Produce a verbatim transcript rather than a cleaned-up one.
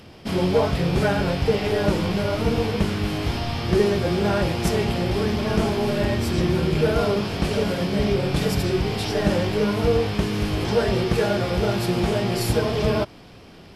We're walking around like they don't know, living life, taking with nowhere to go. You're a neighbor just to reach that goal. When you're gonna run to when you're so young.